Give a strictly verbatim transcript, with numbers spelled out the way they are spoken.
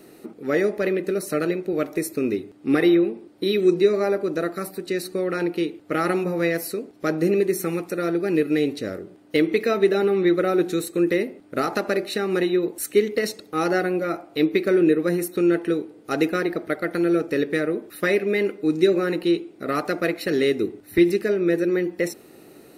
వయోపరిమితిలో సడలింపు వర్తిస్తుంది మరియు ఈ ఉద్యోగాలకు దరఖాస్తు చేసుకోవడానికి ప్రారంభ వయస్సు పద్దెనిమిది సంవత్సరాలుగా నిర్ణయించారు. ఎంపిక విధానం వివరాలు చూసుకుంటే రాత పరీక్ష మరియు స్కిల్ టెస్ట్ ఆధారంగా ఎంపికలు నిర్వహిస్తున్నట్లు అధికారిక ప్రకటనలో తెలిపారు. ఫైర్మెన్ ఉద్యోగానికి రాత పరీక్ష లేదు. Physical measurement test